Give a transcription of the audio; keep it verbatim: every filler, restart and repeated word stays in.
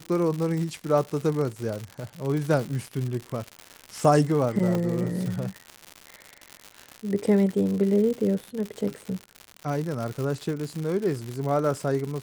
onların hiçbiri atlatamaz yani. O yüzden üstünlük var. Saygı var daha doğrusu. Bükemediğin bileği diyorsun öpeceksin. Aynen, arkadaş çevresinde öyleyiz. Bizim hala saygımız